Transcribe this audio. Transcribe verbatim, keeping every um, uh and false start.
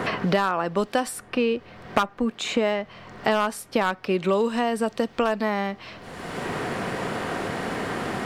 Dále botasky, papuče, elasťáky dlouhé zateplené,